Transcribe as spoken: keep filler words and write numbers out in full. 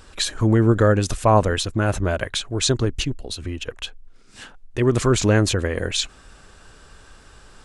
whom we regard as the fathers of mathematics, were simply pupils of Egypt. They were the first land surveyors.